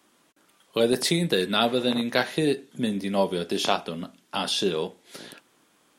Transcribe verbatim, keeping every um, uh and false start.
Roeddet ti'n dweud na fydden ni'n gallu mynd i nofio dydd Sadwrn a Sul.